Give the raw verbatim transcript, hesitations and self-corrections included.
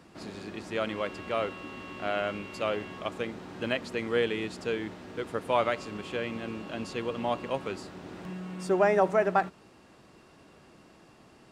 Is the only way to go. Um, so I think the next thing really is to look for a five-axis machine and, and see what the market offers. So Wayne, I've read about